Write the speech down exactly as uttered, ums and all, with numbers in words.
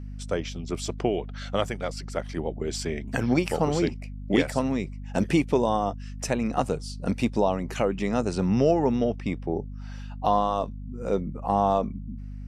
stations of support. And I think that's exactly what we're seeing. And week on week, week yes. on week. And people are telling others, and people are encouraging others. And more and more people are, uh, are